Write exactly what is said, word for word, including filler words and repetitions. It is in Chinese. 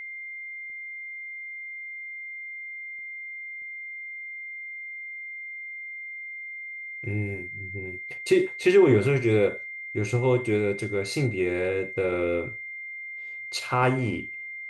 嗯嗯嗯，其实其实我有时候觉得，有时候觉得这个性别的差异，